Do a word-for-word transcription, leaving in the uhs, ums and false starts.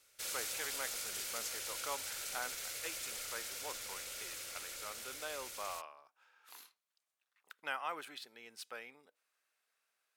Place Kevin Magnuson is manscaped dot com, and eighteenth place at one point is Alexander Nailbar. Now, I was recently in Spain